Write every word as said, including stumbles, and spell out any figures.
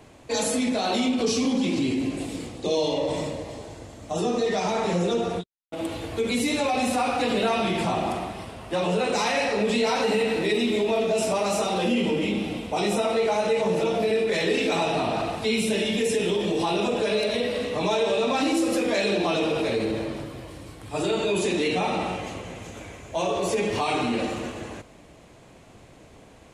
असली तालीम को शुरू कीजिए। तो हजरत ने कहा कि हजरत, तो किसी ने वाली साहब के खिलाफ लिखा। जब हजरत आए तो मुझे याद है मेरी उम्र दस बारह साल नहीं होगी। वाली साहब ने कहा, देखो हजरत ने पहले ही कहा था कि इस तरीके से लोग मुखालफत करेंगे, हमारे उलमा ही सबसे पहले मुखालफत करेंगे। हजरत ने उसे देखा और उसे फाड़ दिया।